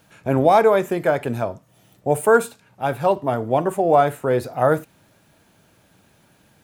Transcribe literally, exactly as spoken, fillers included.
And why do I think I can help? Well, first, I've helped my wonderful wife raise our